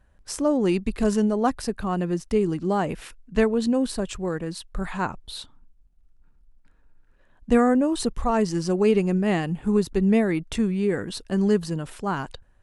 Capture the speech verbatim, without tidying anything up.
Slowly, because in the lexicon of his daily life there was no such word as perhaps. There are no surprises awaiting a man who has been married two years and lives in a flat.